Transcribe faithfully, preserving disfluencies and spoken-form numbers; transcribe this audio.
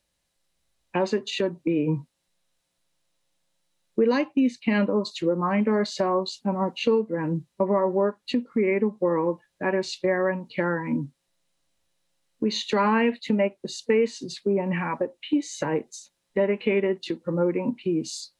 as it should be. We light these candles to remind ourselves and our children of our work to create a world that is fair and caring. We strive to make the spaces we inhabit peace sites dedicated to promoting peace.